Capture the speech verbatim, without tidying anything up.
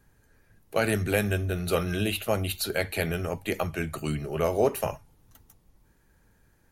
Bei dem blendenden Sonnenlicht war nicht zu erkennen, ob die Ampel grün oder rot war.